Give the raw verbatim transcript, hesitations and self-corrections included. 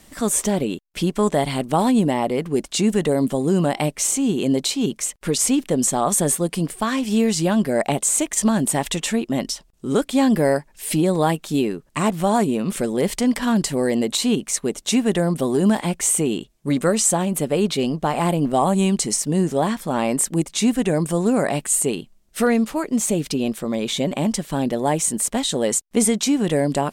Study, people that had volume added with Juvederm Voluma X C in the cheeks perceived themselves as looking five years younger at six months after treatment. Look younger, feel like you. Add volume for lift and contour in the cheeks with Juvederm Voluma X C. Reverse signs of aging by adding volume to smooth laugh lines with Juvederm Volure X C. For important safety information and to find a licensed specialist, visit Juvederm dot